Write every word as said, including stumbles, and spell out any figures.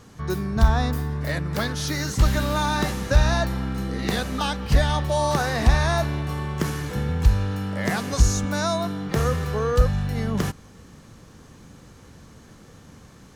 The night, and when she's looking like that in my cowboy hat and the smell of her perfume.